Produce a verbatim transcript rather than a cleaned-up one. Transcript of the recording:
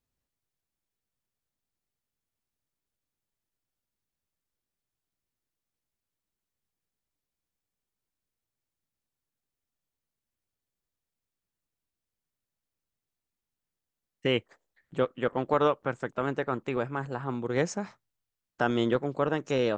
Sí, yo, yo concuerdo perfectamente contigo. Es más, las hamburguesas, también yo concuerdo en que,